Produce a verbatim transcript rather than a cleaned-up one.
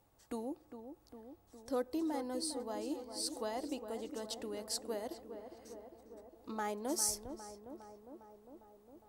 two, thirty minus y square because it was two x square minus